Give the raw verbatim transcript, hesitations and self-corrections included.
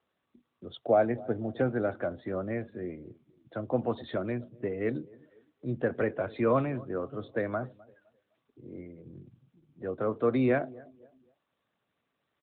los cuales pues muchas de las canciones eh, son composiciones de él, interpretaciones de otros temas eh, de otra autoría,